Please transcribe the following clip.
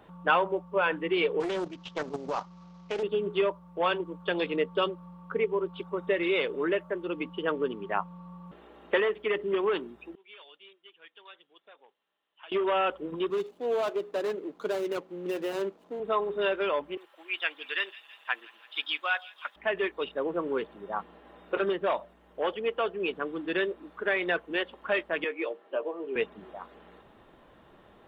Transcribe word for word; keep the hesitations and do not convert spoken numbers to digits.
나우 목표안들이 올레오 비치 장군과 헤르손 지역 보안국장을 지냈던 크리보르치코 세르의 올렉산드로 비치 장군입니다. 젤렌스키 대통령은 조국이 어디인지 결정하지 못하고 자유와 독립을 수호하겠다는 우크라이나 국민에 대한 충성 서약을 어긴 고위 장교들은 반드시 직위가 박탈될 것이라고 경고했습니다. 그러면서 어중에 떠중에 장군들은 우크라이나 군에 촉할 자격이 없다고 강조했습니다.